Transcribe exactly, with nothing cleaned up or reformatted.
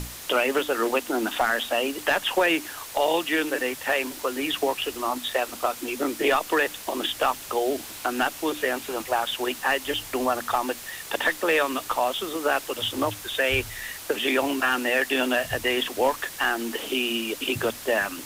drivers that are waiting on the far side. That's why all during the daytime, while these works are going on at seven o'clock in the evening, they operate on a stop-go, and that was the incident last week. I just don't want to comment particularly on the causes of that, but it's enough to say there was a young man there doing a, a day's work, and he he got um,